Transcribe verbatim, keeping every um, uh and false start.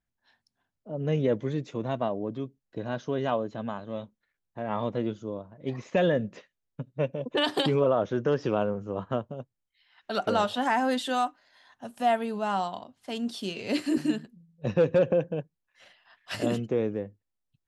呃，那也不是求他吧，我就给他说一下我的想法，说他，然后他就说 excellent，英国老师都喜欢这么说。老老对，师还会说呃 very well, thank you。嗯，嗯，对对，